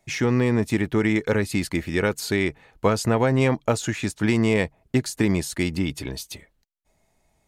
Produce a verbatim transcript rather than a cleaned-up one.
запрещенные на территории Российской Федерации по основаниям осуществления экстремистской деятельности.